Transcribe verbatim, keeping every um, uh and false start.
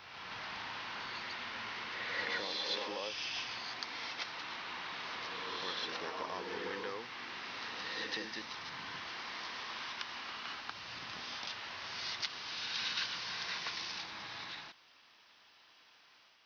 Got the auto window tinted.